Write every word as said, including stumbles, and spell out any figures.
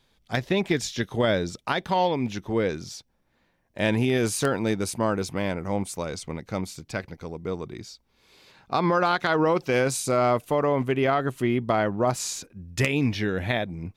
I think it's Jaquez. I call him Jaquiz, and he is certainly the smartest man at Home Slice when it comes to technical abilities. I'm Murdoch. I wrote this. Uh, photo and videography by Russ Danger Haddon.